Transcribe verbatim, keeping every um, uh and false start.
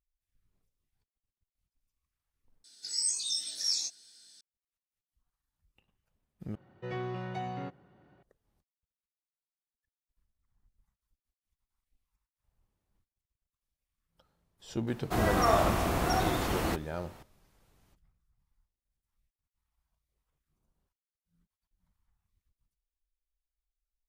Subito prima di pranzo, se lo vogliamo.